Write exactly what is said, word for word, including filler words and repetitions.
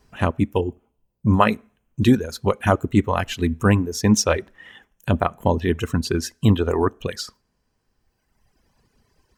how people might do this. What, how could people actually bring this insight about qualitative differences into their workplace?